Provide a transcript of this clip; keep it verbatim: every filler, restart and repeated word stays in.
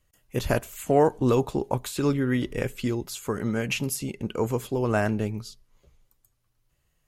It had four local auxiliary airfields for emergency and overflow landings.